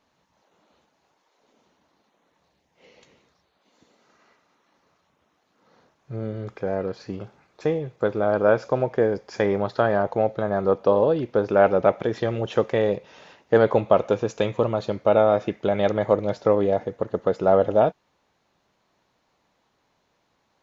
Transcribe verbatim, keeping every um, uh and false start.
Mm, claro, sí. Sí, pues la verdad es como que seguimos todavía como planeando todo y pues la verdad aprecio mucho que, que me compartas esta información para así planear mejor nuestro viaje, porque pues la verdad